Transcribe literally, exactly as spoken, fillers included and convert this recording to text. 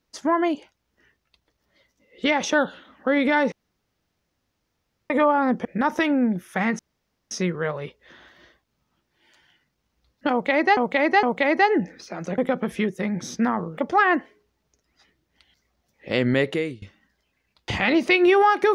For me? Yeah, sure. Where are you guys? I go out and nothing fancy, really. Okay then. Okay then. Okay then. Sounds like I pick up a few things. Not a plan. Hey, Mickey. Anything you want, Goofy?